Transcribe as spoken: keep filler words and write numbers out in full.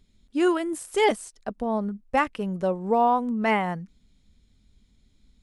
You insist upon backing the wrong man.